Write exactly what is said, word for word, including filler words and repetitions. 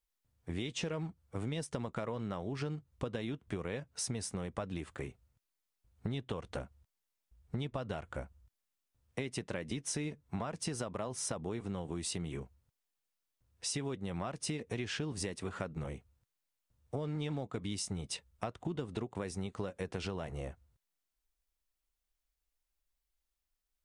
Вечером вместо макарон на ужин подают пюре с мясной подливкой. Ни торта, ни подарка. Эти традиции Марти забрал с собой в новую семью. Сегодня Марти решил взять выходной. Он не мог объяснить, откуда вдруг возникло это желание.